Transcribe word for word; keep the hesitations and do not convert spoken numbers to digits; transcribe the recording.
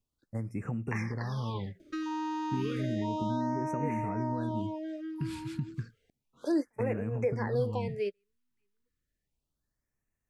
Em chỉ không tin cái đó thôi. Đưa em này cũng để sống điện thoại liên quan gì? Ừ, điện thoại liên quan gì?